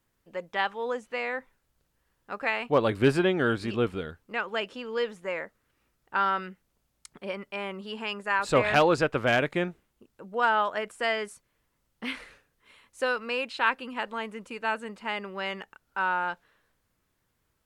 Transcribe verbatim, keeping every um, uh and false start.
the devil is there. Okay. What, like visiting, or does he, he live there? No, like he lives there. Um, and and he hangs out so there. So hell is at the Vatican? Well, it says. So it made shocking headlines in two thousand ten when uh,